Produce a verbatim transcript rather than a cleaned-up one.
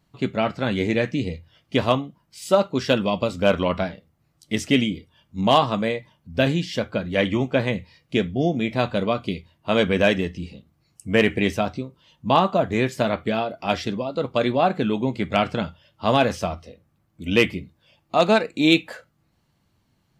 की प्रार्थना यही रहती है कि हम सकुशल वापस घर लौट आए। इसके लिए माँ हमें दही शक्कर या यूं कहें कि मुंह मीठा करवा के हमें विदाई देती है। मेरे प्रिय साथियों, माँ का ढेर सारा प्यार, आशीर्वाद और परिवार के लोगों की प्रार्थना हमारे साथ है। लेकिन अगर एक